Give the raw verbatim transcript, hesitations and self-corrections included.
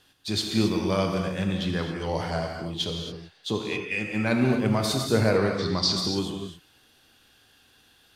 just feel the love and the energy that we all have for each other. So, and, and I knew, and my sister had a record. My sister was